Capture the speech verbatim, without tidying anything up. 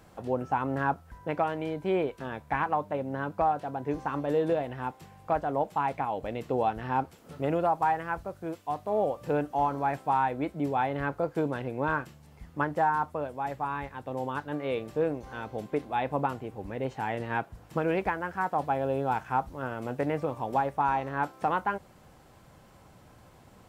วนซ้ำนะครับในกรณีที่การ์ดเราเต็มนะครับก็จะบันทึกซ้ำไปเรื่อยๆนะครับก็จะลบไฟล์เก่าไปในตัวนะครับเมนูต่อไปนะครับก็คือ Auto Turn On Wi-Fi with Device นะครับก็คือหมายถึงว่ามันจะเปิด Wi-Fi อัตโนมัตินั่นเองซึ่งผมปิดไว้เพราะบางทีผมไม่ได้ใช้นะครับมาดูที่การตั้งค่าต่อไปกันเลยดีกว่าครับมันเป็นในส่วนของ Wi-Fi นะครับสามารถตั้ง